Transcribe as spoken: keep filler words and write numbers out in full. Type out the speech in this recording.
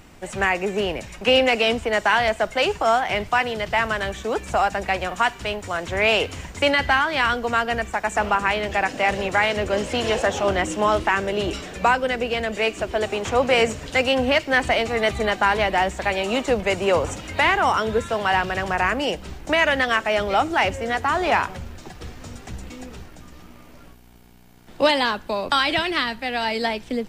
Magazine. Game na game si Natalia sa playful and funny na tema ng shoot, suot ang kanyang hot pink lingerie. Si Natalia ang gumaganap sa kasambahay ng karakter ni Ryan Agoncillo sa show na Small Family. Bago nabigyan ng break sa Philippine showbiz, naging hit na sa internet si Natalia dahil sa kanyang YouTube videos. Pero ang gustong malaman ng marami, meron na nga kayang love life si Natalia. Wala po. I don't have, pero I like Philippine